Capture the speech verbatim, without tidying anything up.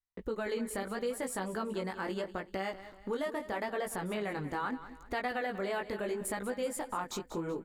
அமைப்புகளின் சர்வதேச சங்கம் என அறியப்பட்ட உலக தடகள சம்மேளனம்தான் தடகள விளையாட்டுகளின் சர்வதேச ஆட்சிக்குழு.